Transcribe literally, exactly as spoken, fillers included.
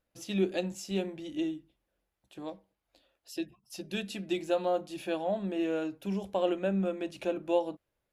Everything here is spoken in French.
Aussi le N C M B A, tu vois. C'est c'est deux types d'examens différents, mais euh, toujours par le même medical board.